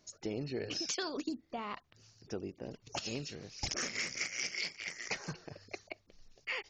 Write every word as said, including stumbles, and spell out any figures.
It's dangerous. Delete that. Delete that. It's dangerous.